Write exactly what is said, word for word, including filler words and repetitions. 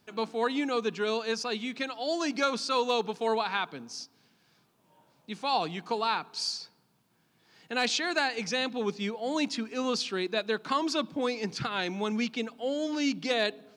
before. You know the drill. It's like you can only go so low before what happens? You fall, you collapse. And I share that example with you only to illustrate that there comes a point in time when we can only get